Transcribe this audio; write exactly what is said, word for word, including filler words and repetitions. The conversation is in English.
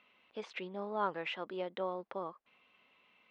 History no longer shall be a dull book.